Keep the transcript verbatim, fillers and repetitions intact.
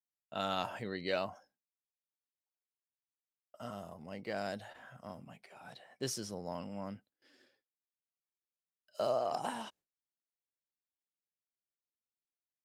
Uh, here we go. Oh my god. Oh my god. This is a long one. Ugh.